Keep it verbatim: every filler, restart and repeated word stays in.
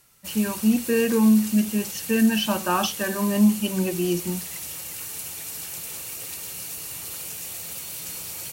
Theoriebildung mittels filmischer Darstellungen hingewiesen.